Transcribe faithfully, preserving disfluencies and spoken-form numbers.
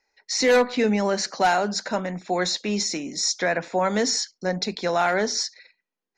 Cirrocumulus clouds come in four species: stratiformis, lenticularis,